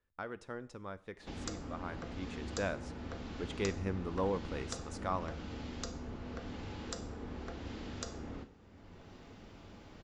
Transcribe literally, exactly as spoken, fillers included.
I returned to my fixed seat behind the teacher's desk, which gave him the lower place of a scholar.